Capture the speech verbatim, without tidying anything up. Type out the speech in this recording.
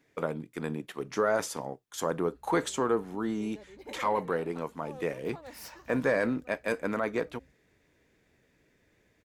that I'm going to need to address. And I'll, so I do a quick sort of recalibrating of my day, and then and, and then I get to